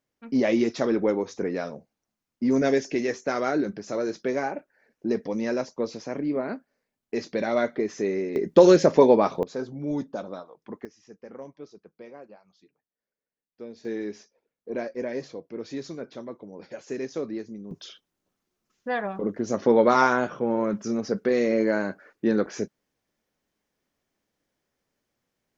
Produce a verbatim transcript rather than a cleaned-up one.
y ahí echaba el huevo estrellado. Y una vez que ya estaba, lo empezaba a despegar, le ponía las cosas arriba, esperaba que se... Todo es a fuego bajo, o sea, es muy tardado, porque si se te rompe o se te pega, ya no sirve. Entonces, era, era eso, pero sí es una chamba como de hacer eso diez minutos, Claro. porque es a fuego bajo, entonces no se pega, y en lo que se